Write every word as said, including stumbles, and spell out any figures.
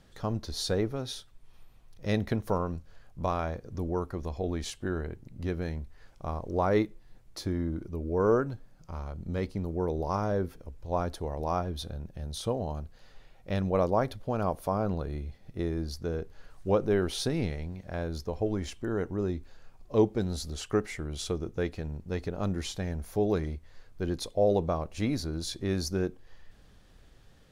come to save us, and confirm by the work of the Holy Spirit, giving uh, light to the Word, uh, making the Word alive, apply to our lives, and, and so on. And what I'd like to point out finally is that what they're seeing as the Holy Spirit really opens the Scriptures so that they can, they can understand fully that it's all about Jesus, is that